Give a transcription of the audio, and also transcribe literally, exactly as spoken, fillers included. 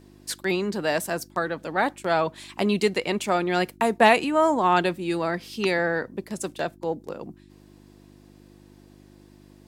screened this as part of the retro, and you did the intro, and you're like, I bet you a lot of you are here because of Jeff Goldblum.